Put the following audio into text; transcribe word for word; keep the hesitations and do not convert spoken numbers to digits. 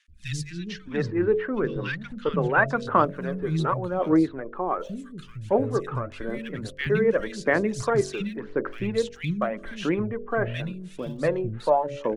This is a truism, but the lack of confidence is not without reason and cause. Overconfidence in the period of expanding prices is succeeded by extreme depression when many false hope